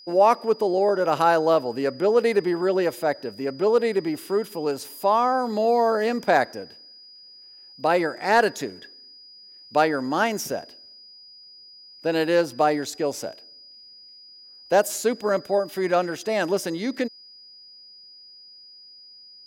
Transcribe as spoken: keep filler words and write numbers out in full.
walk with the Lord at a high level, the ability to be really effective, the ability to be fruitful is far more impacted by your attitude, by your mindset, than it is by your skill set. That's super important for you to understand. Listen, you can